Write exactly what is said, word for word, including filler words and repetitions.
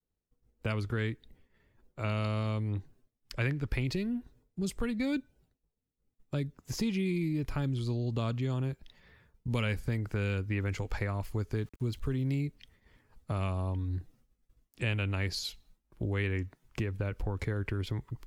That was great. Um, I think the painting was pretty good. Like, the C G at times was a little dodgy on it, but I think the the eventual payoff with it was pretty neat. Um, and a nice way to give that poor character some